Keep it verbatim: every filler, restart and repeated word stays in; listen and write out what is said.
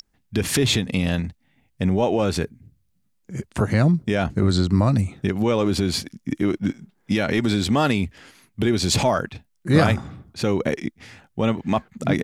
deficient in, and what was it? For him? Yeah. It was his money. It, well, it was his, it, yeah, it was his money, but it was his heart, yeah. right? So one of my, I,